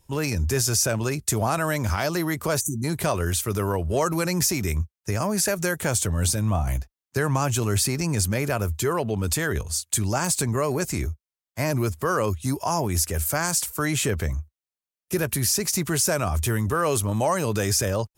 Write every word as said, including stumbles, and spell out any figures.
and disassembly to honoring highly requested new colors for their award-winning seating, they always have their customers in mind. Their modular seating is made out of durable materials to last and grow with you. And with Burrow, you always get fast, free shipping. Get up to sixty percent off during Burrow's Memorial Day sale